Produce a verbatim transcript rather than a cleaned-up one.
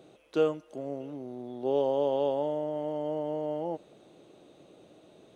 واتقوا الله